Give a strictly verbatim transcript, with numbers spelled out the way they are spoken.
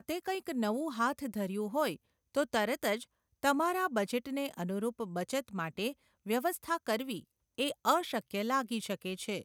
તે કંઈક નવું હાથ ધર્યું હોય તો તરત જ તમારા બજેટને અનુરૂપ બચત માટે વ્યવસ્થા કરવી એ અશક્ય લાગી શકે છે.